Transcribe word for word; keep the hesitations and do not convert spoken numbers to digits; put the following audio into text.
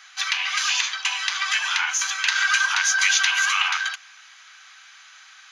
Du hast, du hast mich gefragt.